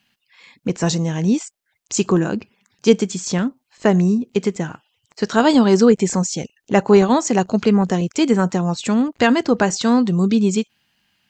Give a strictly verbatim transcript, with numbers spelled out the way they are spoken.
médecins généralistes, psychologues, diététiciens, familles, et cetera. Ce travail en réseau est essentiel. La cohérence et la complémentarité des interventions permettent aux patients de mobiliser